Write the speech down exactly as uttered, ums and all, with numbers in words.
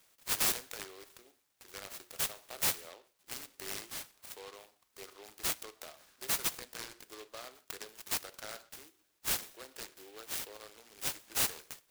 setenta e oito tiveram a situação parcial e dez foram derrubes total. Dessas setenta e oito global, queremos destacar que cinquenta e duas foram no município sede.